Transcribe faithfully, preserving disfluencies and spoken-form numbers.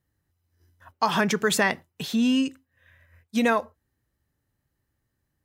A hundred percent. He, you know,